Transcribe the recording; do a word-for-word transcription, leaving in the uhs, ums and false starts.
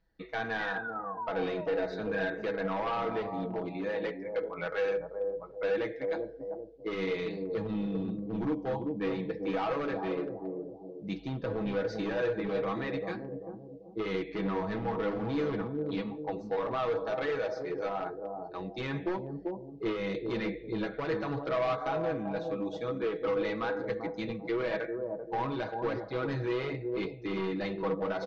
para la integración de energías renovables y movilidad eléctrica con la red, con la red eléctrica. Eh, es un, un grupo de investigadores de distintas universidades de Iberoamérica eh, que nos hemos reunido y, nos, y hemos conformado esta red hace ya, ya un tiempo, eh, en, el, en la cual estamos trabajando en la solución de problemáticas que tienen que ver con las cuestiones de este, la incorporación